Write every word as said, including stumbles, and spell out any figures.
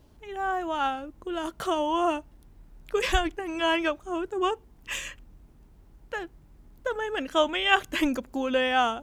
ไม่ได้ว่ะกูรักเขาอ่ะกูอยากแต่งงานกับเขาแต่ว่าแต่ทำไมเหมือนเขาไม่อยากแต่งกับกูเลยอ่ะ